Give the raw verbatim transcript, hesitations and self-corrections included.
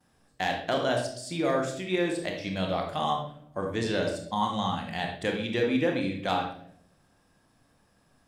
at l s c r studios at gmail dot com or visit us online at w w w dot